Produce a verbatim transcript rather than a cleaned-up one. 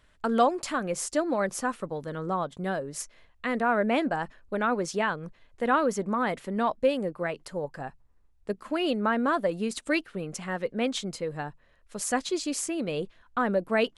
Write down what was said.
A long tongue is still more insufferable than a large nose, and I remember, when I was young, that I was admired for not being a great talker. The Queen, my mother, used frequently to have it mentioned to her, "For such as you see me, I am a great